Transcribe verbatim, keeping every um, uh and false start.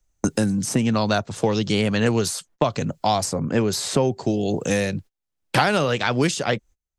and singing all that before the game. And it was fucking awesome. It was so cool. And kind of like, I wish I